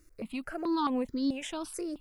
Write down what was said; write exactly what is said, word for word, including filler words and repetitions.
If you come along with me, you shall see.